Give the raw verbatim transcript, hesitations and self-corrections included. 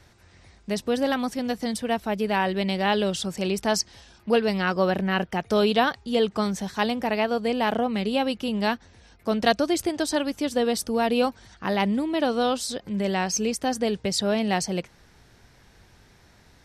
Después de la moción de censura fallida al B N G, los socialistas vuelven a gobernar Catoira y el concejal encargado de la romería vikinga contrató distintos servicios de vestuario a la número dos de las listas del P S O E en las elecciones.